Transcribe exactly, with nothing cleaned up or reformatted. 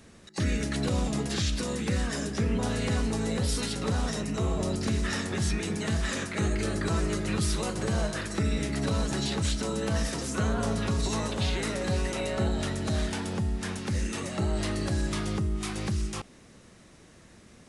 Ты кто, ты что я, ты моя, моя судьба, но ты без меня, как огонь и плюс вода. Ты кто, зачем, что я знал любовь вообще.